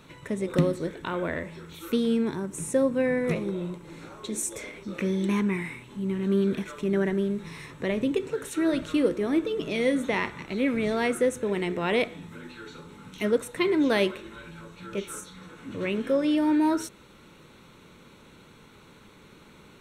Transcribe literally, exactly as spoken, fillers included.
because it goes with our theme of silver and just glamour, you know what I mean, if you know what I mean. But I think it looks really cute. The only thing is that I didn't realize this, but when I bought it, it looks kind of like it's wrinkly almost.